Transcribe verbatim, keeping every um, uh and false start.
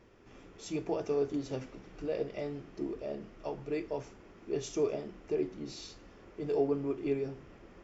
Singapore authorities have declared an end to an outbreak of gastroenteritis in the Owen Road area